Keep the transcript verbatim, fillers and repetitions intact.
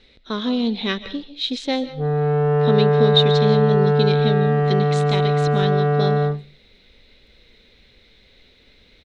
"I unhappy?" she said, coming closer to him and looking at him with an ecstatic smile of love.